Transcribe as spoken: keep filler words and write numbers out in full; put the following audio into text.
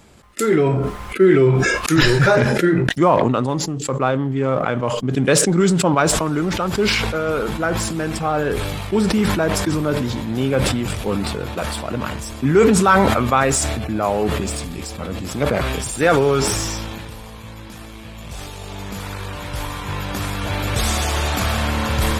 Fühlo, Fühlo, Fühlo, kein Fühlo. Ja, und ansonsten verbleiben wir einfach mit den besten Grüßen vom Weißfrauen Löwenstammtisch. Äh, bleibt's mental positiv, bleibt's gesundheitlich negativ und äh, bleibt's vor allem eins. Löwenslang, weiß-blau, bis zum nächsten Mal im Giesinger Bergfest. Servus!